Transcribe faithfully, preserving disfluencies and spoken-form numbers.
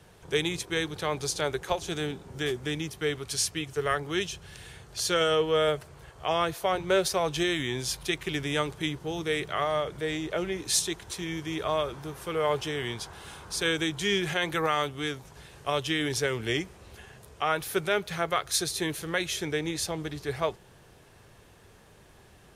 They need to be able to understand the culture, they, they, they need to be able to speak the language. So uh, I find most Algerians, particularly the young people, they are they only stick to the, uh, the fellow Algerians. So they do hang around with Algerians only. And for them to have access to information, they need somebody to help.